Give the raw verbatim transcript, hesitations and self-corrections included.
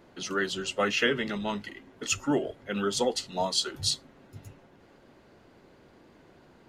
his razors by shaving a monkey. It's cruel and results in lawsuits.